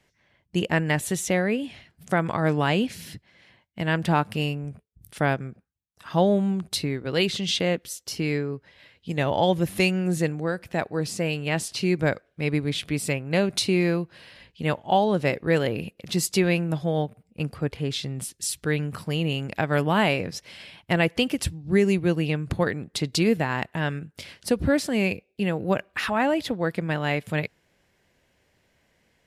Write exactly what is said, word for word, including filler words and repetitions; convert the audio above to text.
the unnecessary from our life. And I'm talking from home to relationships to, you know, all the things in work that we're saying yes to, but maybe we should be saying no to, you know, all of it really, just doing the whole, in quotations, spring cleaning of our lives. And I think it's really, really important to do that. Um, so personally, you know, what, how I like to work in my life when it